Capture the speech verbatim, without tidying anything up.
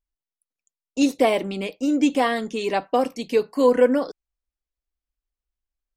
Il termine indica anche i rapporti che occorrono